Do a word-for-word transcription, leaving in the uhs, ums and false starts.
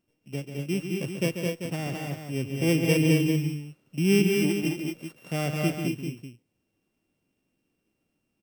that this affected task is handling due to its scarcity.